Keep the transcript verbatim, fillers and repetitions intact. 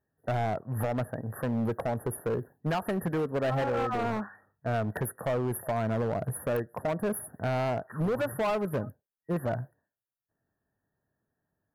uh, vomiting from the Qantas food. Nothing to do with what I had already, because um, Chloe was fine otherwise. So Qantas, uh, never fly with them, ever.